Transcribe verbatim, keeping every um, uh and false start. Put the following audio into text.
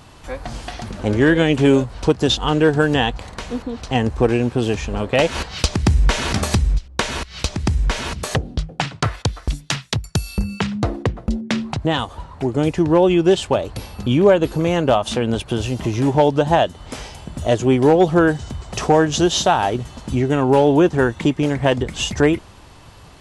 Okay. And you're going to put this under her neck mm-hmm. and put it in position, okay? Now, we're going to roll you this way. You are the command officer in this position because you hold the head. As we roll her towards this side, you're going to roll with her, keeping her head straight